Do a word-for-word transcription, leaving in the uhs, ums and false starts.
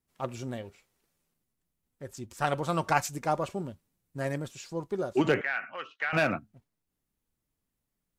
από τους νέους. Έτσι, θα είναι πώς να είναι ο Κάτσιντι κάπου, ας πούμε. Να είναι μέσα στους Four Pillars. Ούτε καν, όχι, κανένα.